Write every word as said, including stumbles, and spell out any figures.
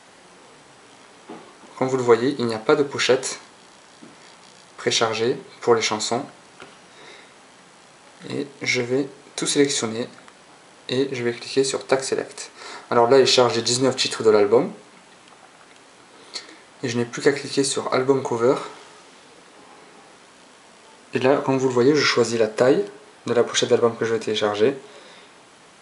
Comme vous le voyez, il n'y a pas de pochette préchargée pour les chansons. Et je vais tout sélectionner et je vais cliquer sur Tag Select. Alors là, il charge les dix-neuf titres de l'album. Et je n'ai plus qu'à cliquer sur Album Cover. Et là, comme vous le voyez, je choisis la taille de la pochette d'album que je vais télécharger.